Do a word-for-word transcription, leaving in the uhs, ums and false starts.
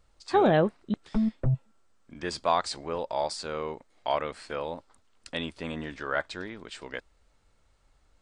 Hello. This box will also autofill anything in your directory, which we'll get